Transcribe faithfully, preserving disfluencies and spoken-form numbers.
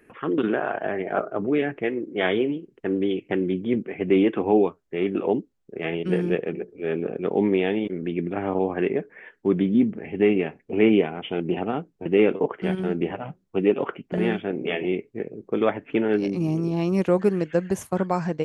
الحمد لله. يعني أ- ابويا كان يا عيني كان بي كان بيجيب هديته هو لعيد الام، يعني ل- امم. ل- ل- ل- لامي، يعني بيجيب لها هو هديه، وبيجيب هديه ليا عشان اديها لها، هديه لاختي عشان امم. اديها لها، وهديه لاختي التانيه امم. عشان يعني كل واحد فينا. يعني يعني الراجل متدبس في اربع